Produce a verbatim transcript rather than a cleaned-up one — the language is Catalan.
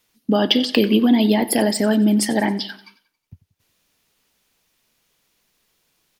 Bojos que viuen aïllats a la seva immensa granja.